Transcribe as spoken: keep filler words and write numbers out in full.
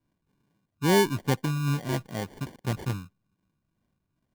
Ray is dropping me off at six section.